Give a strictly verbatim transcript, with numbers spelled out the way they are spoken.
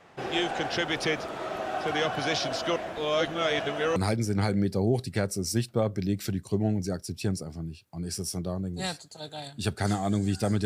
You've contributed to the opposition score. Dann halten sie einen halben Meter hoch, die Kerze ist sichtbar, Beleg für die Krümmung und sie akzeptieren es einfach nicht. Und ich sitze dann da und denke, ja, total geil. Ich habe keine Ahnung, wie ich damit